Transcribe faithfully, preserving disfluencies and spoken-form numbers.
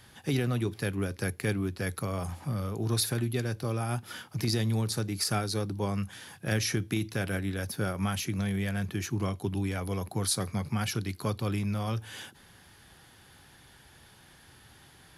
Egyre nagyobb területek kerültek a, a orosz felügyelet alá. A tizennyolcadik században első Péterrel, illetve a másik nagyon jelentős uralkodójával a korszaknak, második Katalinnal